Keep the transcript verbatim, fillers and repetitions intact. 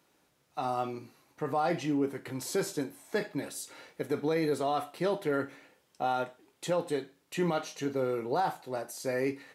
um, provide you with a consistent thickness. If the blade is off kilter, uh, tilt it too much to the left, let's say,